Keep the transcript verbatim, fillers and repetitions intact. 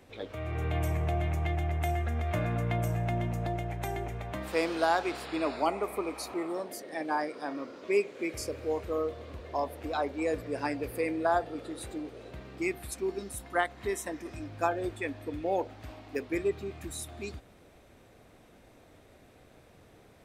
Right. FameLab, it's been a wonderful experience, and I am a big, big supporter of the ideas behind the FameLab, which is to give students practice and to encourage and promote the ability to speak